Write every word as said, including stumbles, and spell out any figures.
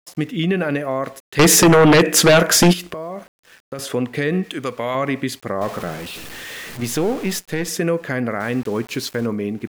ist mit ihnen eine Art Tessenow-Netzwerk sichtbar, das von Kent über Bari bis Prag reicht. Wieso ist Tessenow kein rein deutsches Phänomen